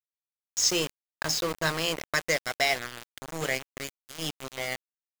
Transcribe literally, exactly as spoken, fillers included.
Sì, assolutamente. A parte, vabbè, la natura è incredibile.